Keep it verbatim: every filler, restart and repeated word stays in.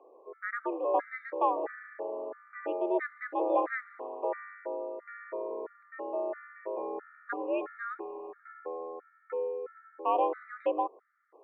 Ang weird, no? Parang, diba?